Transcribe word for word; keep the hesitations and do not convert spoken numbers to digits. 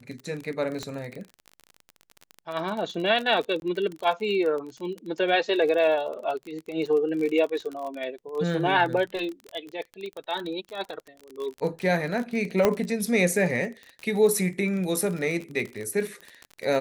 Kitchen के बारे में सुना है क्या? हाँ, हाँ, सुना है ना क मतलब काफ़ी अ, सुन मतलब ऐसे लग रहा है अ, किसी कहीं सोशल मीडिया पे सुना हो मेरे को, हुँ, सुना हुँ, है हुँ। बट एग्ज़ैक्टली पता नहीं है क्या करते हैं वो लोग? वो क्या है ना कि क्लाउड किचन्स में ऐसा है कि वो सीटिंग वो सब नहीं देखते, सिर्फ़ अ,